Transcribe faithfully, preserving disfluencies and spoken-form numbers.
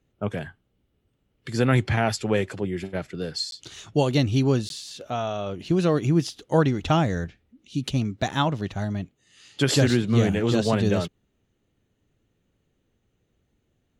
Okay. Because I know he passed away a couple years after this. Well, again, he was uh, he was already, he was already retired. He came out of retirement just, just to do his movie. Yeah, it was a one and done. This.